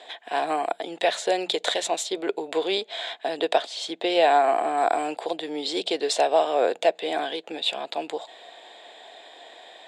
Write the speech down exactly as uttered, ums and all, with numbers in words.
à une personne qui est très sensible au bruit euh, de participer à un, à un cours de musique et de savoir euh, taper un rythme sur un tambour.